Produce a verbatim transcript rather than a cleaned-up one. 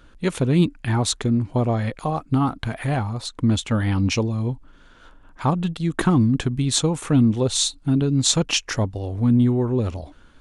If it ain't askin' what I ought not to ask, Mister Angelo, how did you come to be so friendless and in such trouble when you were little?"